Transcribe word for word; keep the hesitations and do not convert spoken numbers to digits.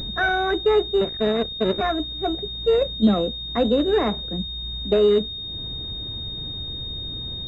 Oh, does it hurt to have a temperature? No, I gave her aspirin. There